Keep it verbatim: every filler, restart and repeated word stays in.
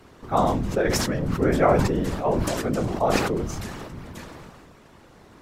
on the extreme fragility of quantum particles.